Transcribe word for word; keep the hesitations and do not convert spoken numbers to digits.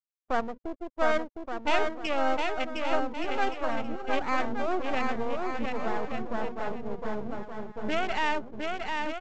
Pharmaceuticals, healthcare, and consumer products, there are no general antibiotics. Whereas, whereas